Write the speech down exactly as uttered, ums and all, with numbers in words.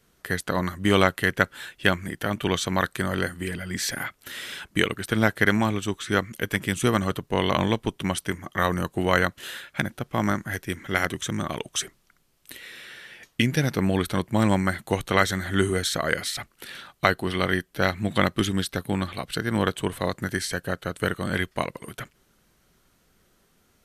Lääkkeistä on biolääkkeitä ja niitä on tulossa markkinoille vielä lisää. Biologisten lääkkeiden mahdollisuuksia etenkin syövänhoitopuolella on loputtomasti Raunio-kuvaa ja hänet tapaamme heti lähetyksemme aluksi. Internet on mullistanut maailmamme kohtalaisen lyhyessä ajassa. Aikuisilla riittää mukana pysymistä, kun lapset ja nuoret surfaavat netissä ja käyttävät verkon eri palveluita.